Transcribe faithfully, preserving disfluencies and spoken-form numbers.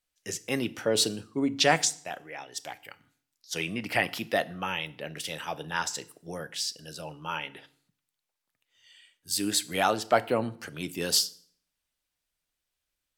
is any person who rejects that reality spectrum. So you need to kind of keep that in mind to understand how the Gnostic works in his own mind. Zeus, reality spectrum. Prometheus,